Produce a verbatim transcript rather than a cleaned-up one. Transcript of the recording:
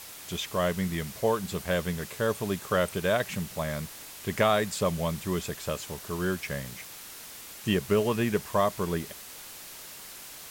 describing the importance of having a carefully crafted action plan to guide someone through a successful career change. The ability to properly